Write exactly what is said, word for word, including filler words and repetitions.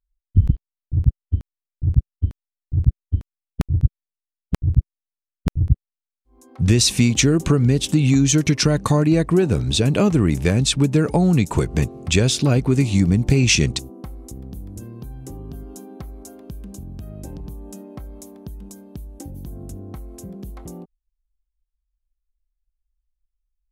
This feature permits the user to track cardiac rhythms and other events with their own equipment, just like with a human patient.